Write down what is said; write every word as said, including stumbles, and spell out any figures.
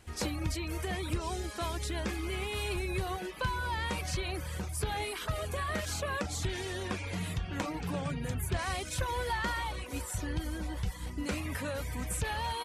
紧紧地拥抱着你，拥抱爱情最后的奢侈。如果能再重来一次，宁可不曾